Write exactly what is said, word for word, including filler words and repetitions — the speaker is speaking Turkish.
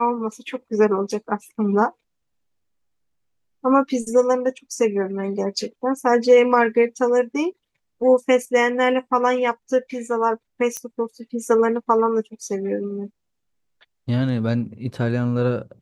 Olmasa çok güzel olacak aslında. Ama pizzalarını da çok seviyorum ben gerçekten. Sadece margaritaları değil, bu fesleğenlerle falan yaptığı pizzalar, pesto soslu pizzalarını falan da çok seviyorum ben. Yani ben İtalyanlara